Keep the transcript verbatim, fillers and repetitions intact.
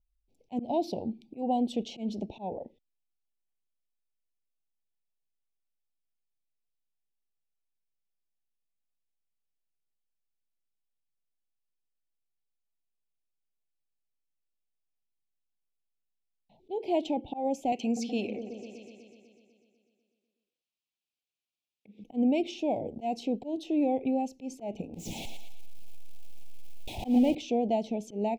And also, you want to change the power. Look at your power settings here. And make sure that you go to your U S B settings. And make sure that you select